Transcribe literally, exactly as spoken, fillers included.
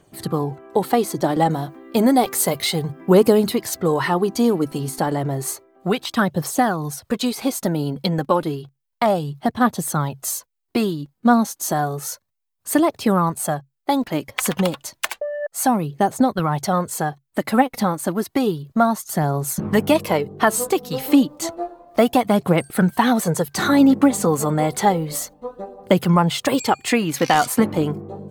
comfortable or face a dilemma. In the next section, we're going to explore how we deal with these dilemmas. Which type of cells produce histamine in the body? A. Hepatocytes. B. Mast cells. Select your answer, then click Submit. Sorry, that's not the right answer. The correct answer was B. Mast cells. The gecko has sticky feet. They get their grip from thousands of tiny bristles on their toes. They can run straight up trees without slipping.